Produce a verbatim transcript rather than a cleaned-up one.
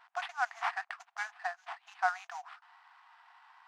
Putting on his hat with both hands, he hurried off.